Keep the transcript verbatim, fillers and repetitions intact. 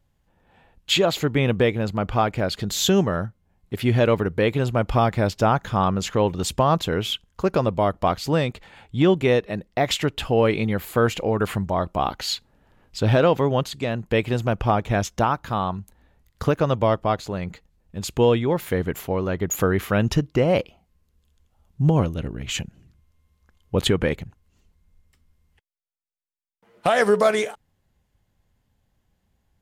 Just for being a Bacon Is My Podcast consumer, if you head over to bacon is my podcast dot com and scroll to the sponsors, click on the BarkBox link, you'll get an extra toy in your first order from BarkBox. So head over, once again, bacon is my podcast dot com, click on the BarkBox link, and spoil your favorite four-legged furry friend today. More alliteration. What's your bacon? Hi, everybody.